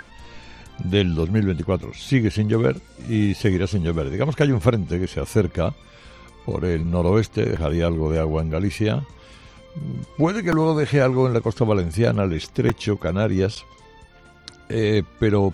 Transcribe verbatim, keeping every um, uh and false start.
del dos mil veinticuatro. Sigue sin llover y seguirá sin llover. Digamos que hay un frente que se acerca por el noroeste, dejaría algo de agua en Galicia. Puede que luego deje algo en la costa valenciana, el Estrecho, Canarias, eh, pero